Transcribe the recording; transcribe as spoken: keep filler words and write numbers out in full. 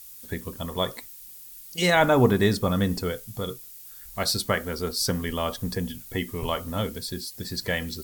people are kind of like, yeah, I know what it is, but I'm into it. But I suspect there's a similarly large contingent of people who are like, no, this is this is games